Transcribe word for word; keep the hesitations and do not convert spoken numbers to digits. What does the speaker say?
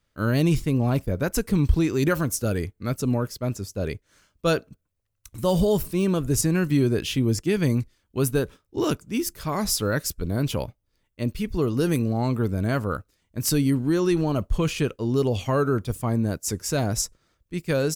or anything like that. That's a completely different study, and that's a more expensive study. But the whole theme of this interview that she was giving was that, look, these costs are exponential, and people are living longer than ever. And so you really want to push it a little harder to find that success, because